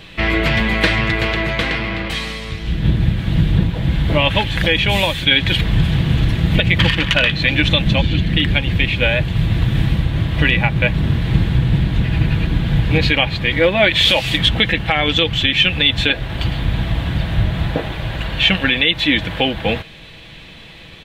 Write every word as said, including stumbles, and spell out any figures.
Right, I've hooked a fish. All I like to do is just flick a couple of pellets in just on top, just to keep any fish there. Pretty happy. And this elastic, although it's soft, it quickly powers up, so you shouldn't need to, you shouldn't really need to use the pull pull.